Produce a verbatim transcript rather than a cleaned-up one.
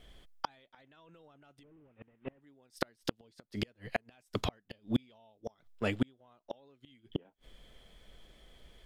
I, I now know I'm not the only one, and then everyone starts to voice up together, and that's the part that we all want. Like, we want all of you. Yeah.